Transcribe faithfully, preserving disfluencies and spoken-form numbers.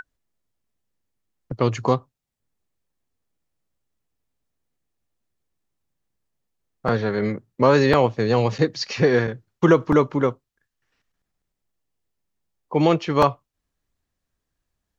T'as perdu quoi? Ah, j'avais... Bah, vas-y, viens, on refait, viens, on refait, parce que... Pull up, pull up, pull up. Comment tu vas?